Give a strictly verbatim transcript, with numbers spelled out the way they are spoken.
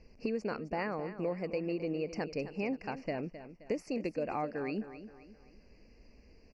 He was not bound, nor had they made any attempt to handcuff him. This seemed a good augury.